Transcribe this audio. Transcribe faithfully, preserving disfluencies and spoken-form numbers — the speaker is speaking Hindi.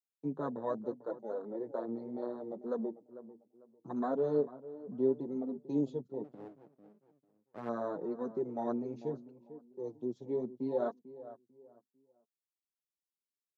उनका बहुत दिक्कत है मेरी टाइमिंग में मतलब हमारे ड्यूटी में मतलब तीन शिफ्ट होती हैं। अ, एक होती है मॉर्निंग शिफ्ट, तो दूसरी होती है